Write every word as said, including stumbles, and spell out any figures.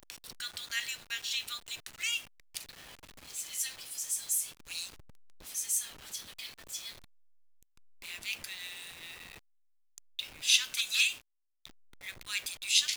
Quand on allait au marché vendre les poulets. Et c'est les hommes qui faisaient ça aussi. Oui. On faisait ça à partir de quelle matière? Et avec euh, du châtaignier. Le bois était du châtaignier.